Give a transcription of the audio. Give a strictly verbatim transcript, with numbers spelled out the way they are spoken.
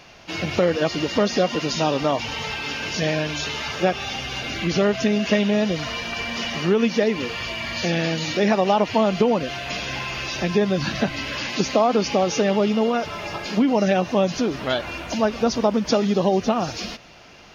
and third effort. Your first effort is not enough. And that reserve team came in and really gave it. And they had a lot of fun doing it. And then the, the starters started saying, well, you know what? We want to have fun too. Right. I'm like, that's what I've been telling you the whole time.